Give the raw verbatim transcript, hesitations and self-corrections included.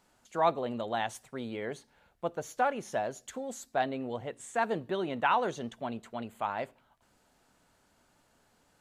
struggling the last three years, but the study says tool spending will hit seven billion dollars in twenty twenty-five,